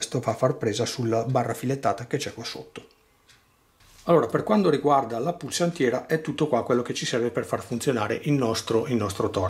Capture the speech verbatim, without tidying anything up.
Questo fa far presa sulla barra filettata che c'è qua sotto. Allora, per quanto riguarda la pulsantiera è tutto qua quello che ci serve per far funzionare il nostro, il nostro torno.